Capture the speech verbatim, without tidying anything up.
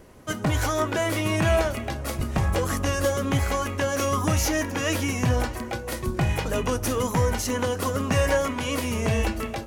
میخوام بمیرم آخ دلم میخواد در آغوشت بگیرم لبا تو غنچه نکن دلم میمیره